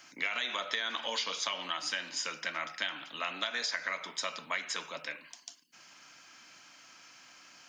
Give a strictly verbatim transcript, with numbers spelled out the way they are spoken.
Garai batean oso ezaguna zen zelten artean, landare sakratutzat baitzeukaten.